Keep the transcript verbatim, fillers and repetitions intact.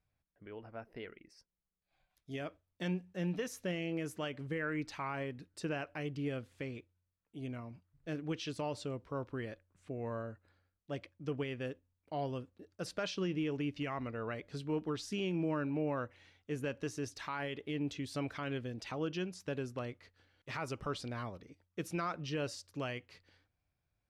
And we all have our theories. Yep. And and this thing is like very tied to that idea of fate, you know, which is also appropriate for like the way that all of, especially the alethiometer, right? Because what we're seeing more and more is that this is tied into some kind of intelligence that is like, has a personality. It's not just like